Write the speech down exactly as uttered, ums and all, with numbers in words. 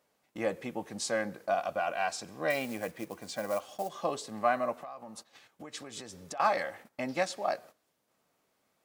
You had people concerned uh, about acid rain. You had people concerned about a whole host of environmental problems, which was just dire. And guess what?